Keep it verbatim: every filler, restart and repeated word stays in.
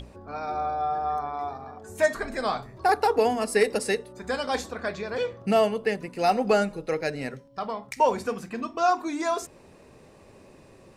Uh, cento e quarenta e nove. Tá, tá bom, aceito, aceito. Você tem um negócio de trocar dinheiro aí? Não, não tenho, tem que ir lá no banco trocar dinheiro. Tá bom. Bom, estamos aqui no banco e eu...